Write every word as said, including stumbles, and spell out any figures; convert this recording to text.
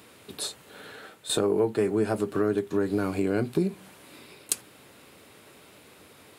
So okay, we have a project right now here empty.